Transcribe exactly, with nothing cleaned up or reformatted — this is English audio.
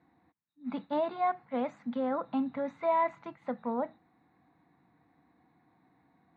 The area press gave enthusiastic support.